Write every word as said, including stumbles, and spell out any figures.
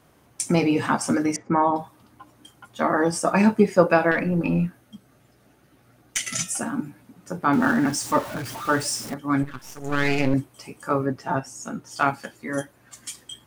maybe you have some of these small jars. So I hope you feel better, Amy. It's um, it's a bummer, and of course, everyone has to worry and take COVID tests and stuff if you're